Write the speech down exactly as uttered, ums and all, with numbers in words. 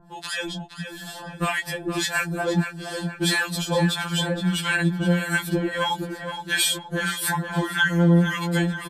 Dus